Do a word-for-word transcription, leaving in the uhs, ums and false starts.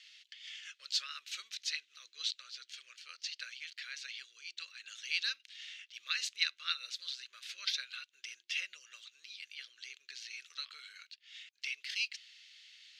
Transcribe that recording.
Und zwar am fünfzehnten August neunzehnhundertfünfundvierzig, da hielt Kaiser Hirohito eine Rede. Die meisten Japaner, das muss man sich mal vorstellen, hatten den Tenno noch nie in ihrem Leben gesehen oder gehört. Den Krieg